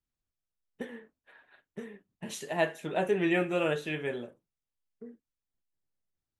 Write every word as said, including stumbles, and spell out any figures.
هش- هات هات المليون دولار اشتري فيلا.